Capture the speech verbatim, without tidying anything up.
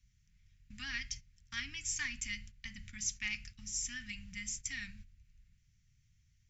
But I'm excited at the prospect of serving this term.